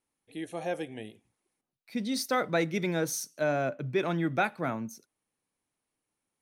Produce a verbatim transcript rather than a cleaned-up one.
Thank you for having me. Could you start by giving us uh, a bit on your background?